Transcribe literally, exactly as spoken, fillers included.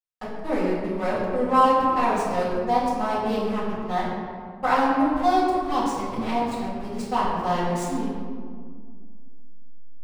Through, he wrote, the ride from Arisco prevents my being happy tonight, for I am prepared to pass it in answering the dispatch I receive.